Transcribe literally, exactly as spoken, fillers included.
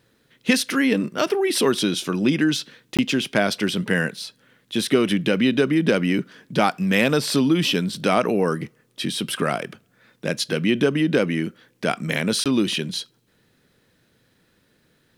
history, and other resources for leaders, teachers, pastors, and parents. Just go to w w w dot manna solutions dot org to subscribe. That's w w w dot manna solutions dot org.